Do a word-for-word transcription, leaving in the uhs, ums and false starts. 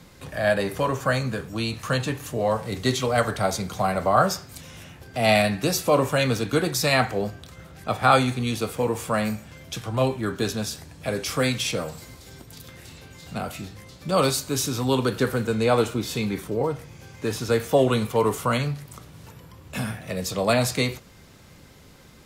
at a photo frame that we printed for a digital advertising client of ours. And this photo frame is a good example of how you can use a photo frame to promote your business at a trade show. Now, if you notice, this is a little bit different than the others we've seen before. This is a folding photo frame, and it's in a landscape.